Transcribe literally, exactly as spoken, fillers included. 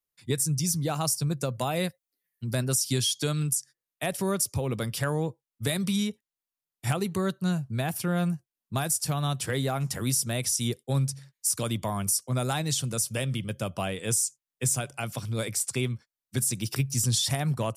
Jetzt in diesem Jahr hast du mit dabei, wenn das hier stimmt, Edwards, Paolo Banchero, Wemby, Halliburton, Mathurin, Miles Turner, Trae Young, Tyrese Maxey und Scotty Barnes. Und alleine schon, dass Wemby mit dabei ist, ist halt einfach nur extrem witzig. Ich krieg diesen Sham-God